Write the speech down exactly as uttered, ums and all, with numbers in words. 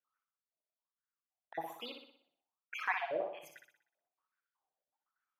A steep trail is